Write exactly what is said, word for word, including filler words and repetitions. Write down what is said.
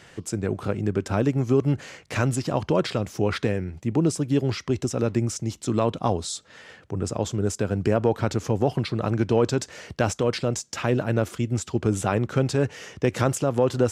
in der Ukraine beteiligen würden, kann sich auch Deutschland vorstellen. Die Bundesregierung spricht es allerdings nicht so laut aus. Bundesaußenministerin Baerbock hatte vor Wochen schon angedeutet, dass Deutschland Teil einer Friedenstruppe sein könnte. Der Kanzler wollte das